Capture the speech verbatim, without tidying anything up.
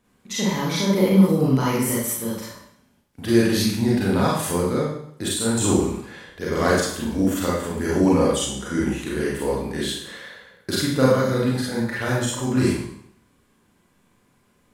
Herrscher, der in Rom beigesetzt wird. Der designierte Nachfolger ist sein Sohn, der bereits auf dem Hoftag von Verona zum König gewählt worden ist. Es gibt dabei allerdings ein kleines Problem.